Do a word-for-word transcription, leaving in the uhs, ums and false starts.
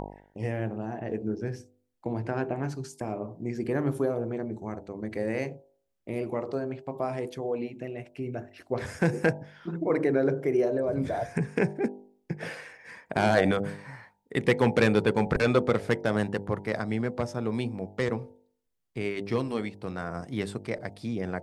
De verdad, entonces, como estaba tan asustado, ni siquiera me fui a dormir a mi cuarto, me quedé en el cuarto de mis papás hecho bolita en la esquina del cuarto, porque no los quería levantar. Ay, no. Eh, Te comprendo, te comprendo perfectamente porque a mí me pasa lo mismo, pero eh, yo no he visto nada. Y eso que aquí en la